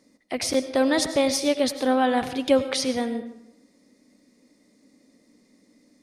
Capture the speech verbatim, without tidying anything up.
excepte una espècie que es troba a l'Àfrica Occidental.